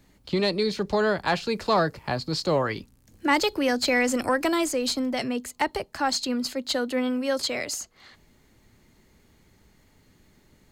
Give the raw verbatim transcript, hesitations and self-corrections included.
Q net News reporter Ashley Clark has the story. Magic Wheelchair is an organization that makes epic costumes for children in wheelchairs.